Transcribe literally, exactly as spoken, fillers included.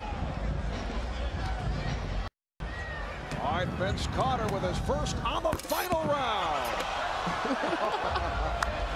All right, Vince Carter with his first on the final round.